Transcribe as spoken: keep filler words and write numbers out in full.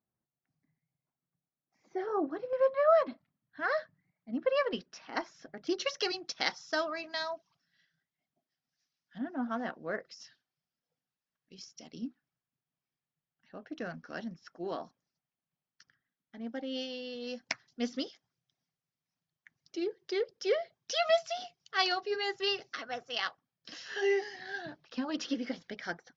So, what have you been doing? Huh? Anybody have any tests? Are teachers giving tests out right now? I don't know how that works. Are you studying? I hope you're doing good in school. Anybody miss me? Do, do, do, do you miss me? I hope you miss me. I miss you. I can't wait to give you guys big hugs.